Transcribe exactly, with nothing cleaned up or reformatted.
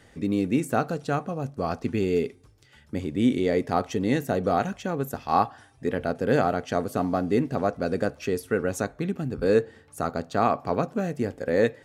දිනේදී සාකච්ඡා පවත්වා තිබේ. මෙහිදී ඒ අයි තාක්ෂණය සයිබර් ආරක්ෂාව සහ දෙරට අතර ආරක්ෂාව සම්බන්ධයෙන් තවත් වැදගත් ක්ෂේත්‍ර රැසක් පිළිබඳව සාකච්ඡා පවත්වා ඇති අතර